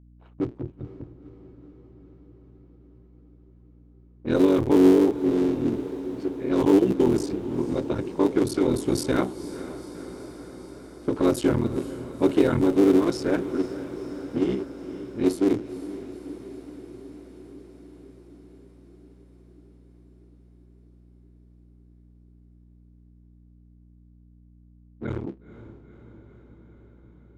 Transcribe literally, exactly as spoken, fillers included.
Ela rolou um, ela rolou um doze no ataque. Qual que é o seu, a sua C A? Sua classe de armadura. Ok, a armadura não acerta. E é isso aí. Não.